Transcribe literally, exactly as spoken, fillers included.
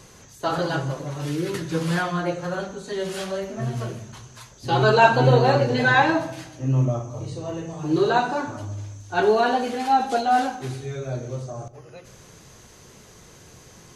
सादा लाख जब मैं वहाँ देखा था तुझसे जब मैं वहाँ देखा मैंने कल सादा लाख का तो होगा कितने का आया नौ लाख का इस वाले का नौ लाख का और वो वाला कितने का पल्ला वाला